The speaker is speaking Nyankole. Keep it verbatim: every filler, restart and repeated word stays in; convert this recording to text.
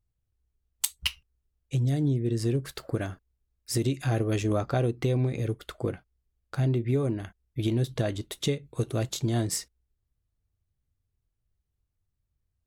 Enyanya ibiri zirikutukura ziri aha rubaju rwa karoti emwe erikutukura kandi byona biine otutaagi tukye otwa kinyaatsi.